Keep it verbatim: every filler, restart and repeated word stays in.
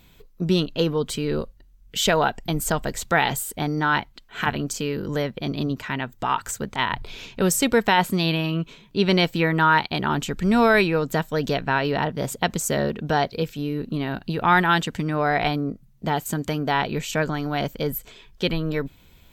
being able to show up and self-express and not having to live in any kind of box with that. It was super fascinating. Even if you're not an entrepreneur, you'll definitely get value out of this episode. But if you, you know, you are an entrepreneur and that's something that you're struggling with, is getting your